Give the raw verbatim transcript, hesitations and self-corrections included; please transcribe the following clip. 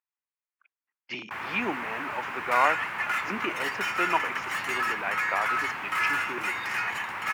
Die Yeomen of the Guard sind die älteste noch existierende Leibgarde des britischen Königs.